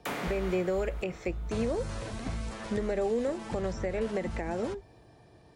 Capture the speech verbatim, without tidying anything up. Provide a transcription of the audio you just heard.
Vendedor efectivo. Número uno, conocer el mercado.